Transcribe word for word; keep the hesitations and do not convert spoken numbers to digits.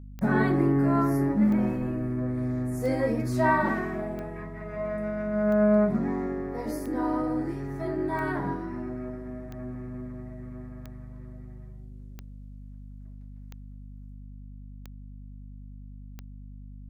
Finally calls her name, still you try. There's no leaving now.